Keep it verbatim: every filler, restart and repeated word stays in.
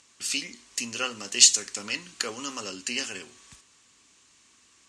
El fill tindrà el mateix tractament que una malaltia greu.